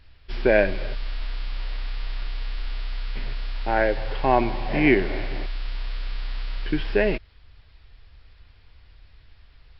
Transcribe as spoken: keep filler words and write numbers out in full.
said, I have come here to save.